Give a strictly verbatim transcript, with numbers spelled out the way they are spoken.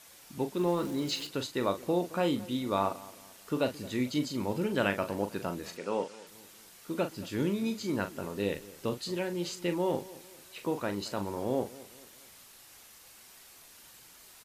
僕の認識としては公開日はくがつじゅういちにちに戻るんじゃないかと思ってたんですけど、くがつじゅうににちになったので、どちらにしても非公開にしたものを